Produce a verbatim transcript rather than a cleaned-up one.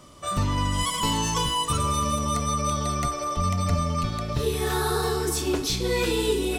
摇琴吹